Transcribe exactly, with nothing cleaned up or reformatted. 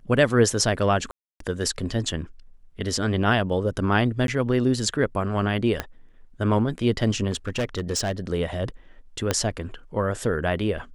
Whatever is the psychological truth of this contention, it is undeniable that the mind measurably loses grip on one idea the moment the attention is projected decidedly ahead to a second or a third idea.